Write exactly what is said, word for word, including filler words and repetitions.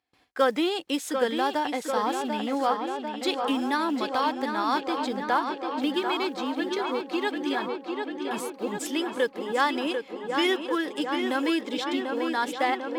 कदें इस गल्ला दा एहसास नेईं होआ जे इन्ना मता तनाऽ ते चिंता मिगी मेरे जीवन च रोकी रखदियां न। इस कौंसलिंग प्रक्रिया ने बिलकुल इक नमें द्रिश्टीकोण आस्तै